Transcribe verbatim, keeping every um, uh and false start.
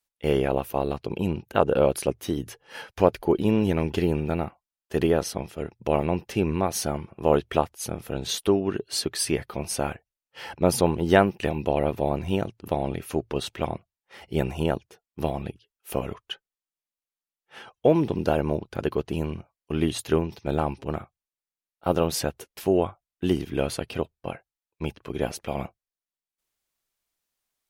är i alla fall att de inte hade ödslat tid på att gå in genom grindarna till det som för bara någon timma sedan varit platsen för en stor succékonsert, men som egentligen bara var en helt vanlig fotbollsplan i en helt vanlig förort. Om de däremot hade gått in och lyst runt med lamporna hade de sett två livlösa kroppar mitt på gräsplanen.